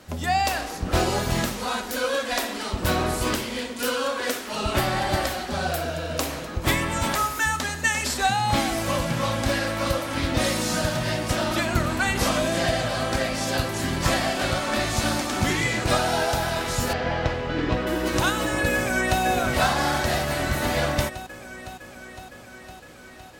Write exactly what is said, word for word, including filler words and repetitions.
Yes! Oh, you are good and your mercy endureth forever. People from every nation, people from every nation and tongue, generation, generation to generation, we worship. Hallelujah! Hallelujah!